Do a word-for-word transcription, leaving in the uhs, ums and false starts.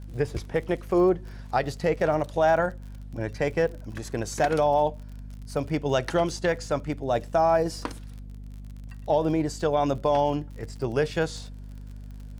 This is picnic food. I just take it on a platter. I'm gonna take it, I'm just gonna set it all. Some people like drumsticks, some people like thighs. All the meat is still on the bone. It's delicious.